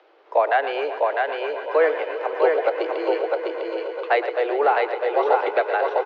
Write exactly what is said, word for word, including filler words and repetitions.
ก่อนหน้านี้ก่อนหน้านี้ก็ยังเห็นทำตัวปกติดีปกติดีใครจะไปรู้ล่ะใครจะไปรู้ว่าเขาคิดแบบนั้น